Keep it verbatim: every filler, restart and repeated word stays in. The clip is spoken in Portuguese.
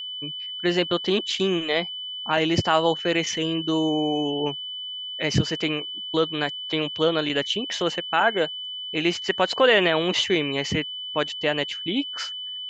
Por exemplo, eu tenho TIM, né? Aí ele estava oferecendo, é, se você tem plano, na- tem um plano ali da TIM, que se você paga, ele, você pode escolher, né? Um streaming. Aí você pode ter a Netflix,